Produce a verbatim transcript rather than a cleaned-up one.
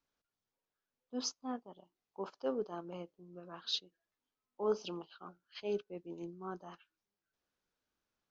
دوست نداره. گفته بودم بهتون ببخشید. عذر میخوام. خیر ببینین مادر